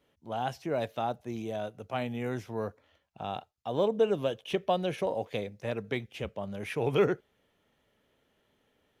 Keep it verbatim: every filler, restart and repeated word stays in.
Last year, I thought the uh, the Pioneers were uh, a little bit of a chip on their shoulder. Okay, they had a big chip on their shoulder.